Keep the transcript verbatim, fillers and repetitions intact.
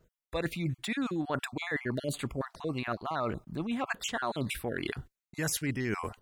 But if you do want to wear your monster porn clothing out loud, then we have a challenge for you. Yes, we do.